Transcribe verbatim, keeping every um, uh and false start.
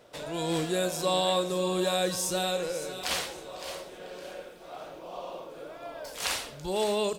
روی زانویش سر برد